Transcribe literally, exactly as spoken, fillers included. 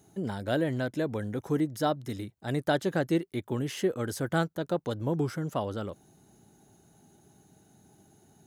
नागालँडांतल्या बंडखोरीक जाप दिली आनी ताचेखातीर एकुणीसशें अडसठांत ताका पद्मभूषण फावो जालो.